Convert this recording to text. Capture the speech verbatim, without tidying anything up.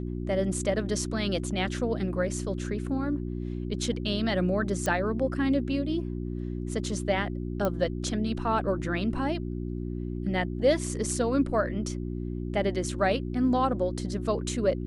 that instead of displaying its natural and graceful tree form, it should aim at a more desirable kind of beauty, such as that of the chimney pot or drain pipe, and that this is so important that it is right and laudable to devote to it